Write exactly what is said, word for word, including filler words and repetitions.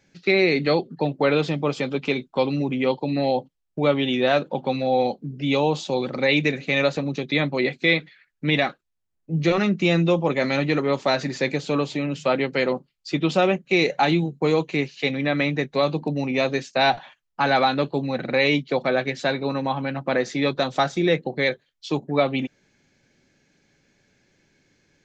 que yo concuerdo cien por ciento que el C O D murió como jugabilidad o como dios o rey del género hace mucho tiempo. Y es que, mira, yo no entiendo, porque al menos yo lo veo fácil, sé que solo soy un usuario, pero si tú sabes que hay un juego que genuinamente toda tu comunidad está alabando como el rey, que ojalá que salga uno más o menos parecido, tan fácil es escoger su jugabilidad